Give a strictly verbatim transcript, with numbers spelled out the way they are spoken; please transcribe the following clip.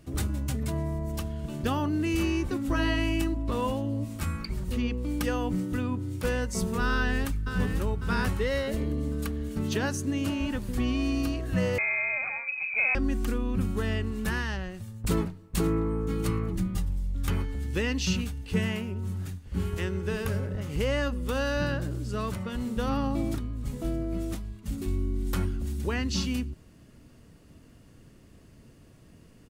Don't need the rainbow, keep your bluebirds flying for nobody. Just need a feeling, get me through the red night. Then she came and the heavens opened up. When she